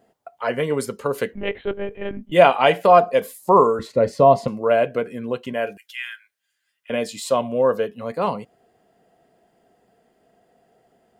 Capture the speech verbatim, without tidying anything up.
I think it was the perfect mix of it. And yeah, I thought at first I saw some red, but in looking at it again, and as you saw more of it, you're like, oh,